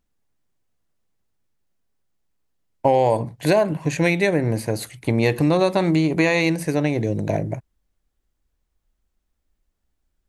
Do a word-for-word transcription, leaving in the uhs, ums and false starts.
Oo, güzel. Hoşuma gidiyor benim mesela Squid Game. Yakında zaten bir, bir ay yeni sezona geliyor onun galiba.